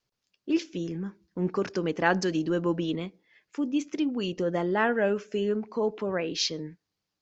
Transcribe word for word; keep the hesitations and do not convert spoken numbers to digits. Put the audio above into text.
Il film, un cortometraggio di due bobine, fu distribuito dall'Arrow Film Corporation.